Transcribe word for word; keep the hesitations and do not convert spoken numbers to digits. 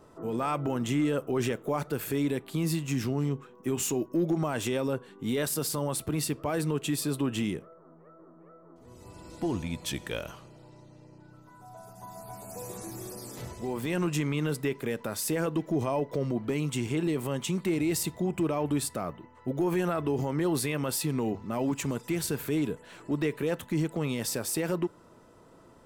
Olá, bom dia. Hoje é quarta-feira, quinze de junho. Eu sou Hugo Magela e essas são as principais notícias do dia. Política. Governo de Minas decreta a Serra do Curral como bem de relevante interesse cultural do estado. O governador Romeu Zema assinou, na última terça-feira, o decreto que reconhece a Serra do